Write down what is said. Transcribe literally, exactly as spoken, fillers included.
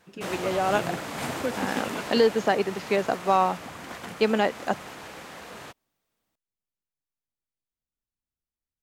vilja göra det. Uh, lite så här identifiera så här, vad, jag menar att